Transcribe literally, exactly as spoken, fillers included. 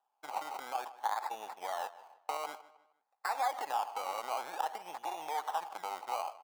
nice passing as well. Um, I like him out there, and I think he's getting more comfortable as well.